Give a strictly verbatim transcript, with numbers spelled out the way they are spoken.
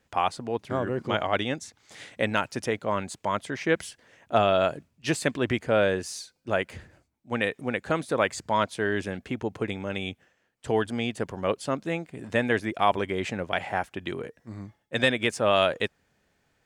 possible through oh, very cool. my audience, and not to take on sponsorships, uh, just simply because like when it when it comes to like sponsors and people putting money towards me to promote something, then there's the obligation of I have to do it, mm-hmm. and then it gets uh it